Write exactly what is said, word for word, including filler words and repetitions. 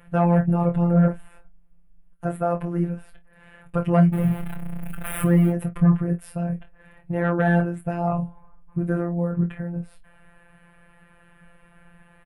Thou art not upon earth, as thou believest, but lightning, free its appropriate sight, ne'er ran as thou, who thitherward returnest.